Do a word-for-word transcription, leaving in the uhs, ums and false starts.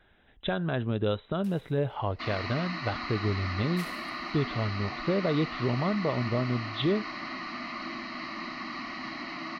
چند مجموعه داستان مثل ها کردن، وقت گل می، دو تا نقطه و یک رمان با عنوان ج